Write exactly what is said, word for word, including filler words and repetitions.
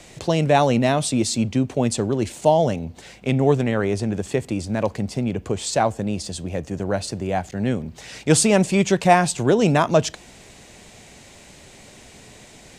Plain Valley now, so you see dew points are really falling in northern areas into the fifties, and that'll continue to push south and east as we head through the rest of the afternoon. You'll see on Futurecast really not much